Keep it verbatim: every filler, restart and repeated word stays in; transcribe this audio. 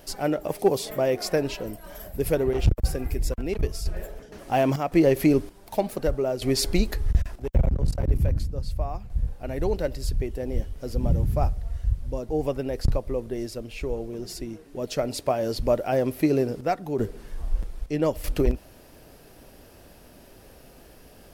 and of course, by extension, the Federation of Saint Kitts and Nevis. I am happy, I feel comfortable as we speak. There are no side effects thus far, and I don't anticipate any, as a matter of fact. But over the next couple of days, I'm sure we'll see what transpires. But I am feeling that good enough to...